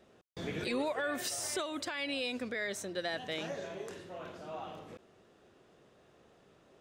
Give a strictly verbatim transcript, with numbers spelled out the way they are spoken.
You are so tiny in comparison to that thing.